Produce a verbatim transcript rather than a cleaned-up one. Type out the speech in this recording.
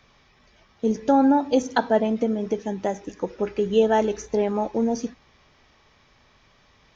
El tono es aparentemente fantástico porque lleva al extremo una situación absurda.